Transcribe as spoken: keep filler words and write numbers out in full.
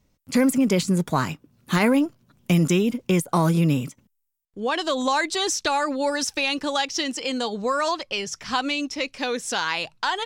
Terms and conditions apply. Hiring? Indeed is all you need. One of the largest Star Wars fan collections in the world is coming to Cosi.